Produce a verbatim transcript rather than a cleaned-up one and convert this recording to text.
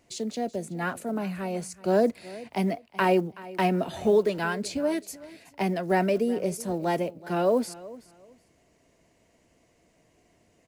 relationship is not for my highest good, and I, I'm holding on to it, and the remedy is to let it go.